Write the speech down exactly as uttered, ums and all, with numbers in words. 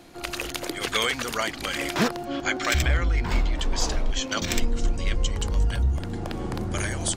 You're going the right way. I primarily need you to establish an uplink from the M J twelve network, but I also